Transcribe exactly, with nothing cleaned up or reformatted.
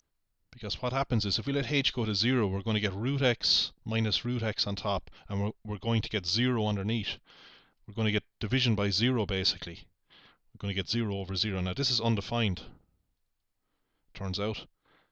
Because what happens is if we let h go to zero, we're going to get root x minus root x on top, and we're, we're going to get zero underneath. We're going to get division by zero basically. We're going to get zero over zero. Now this is undefined, turns out.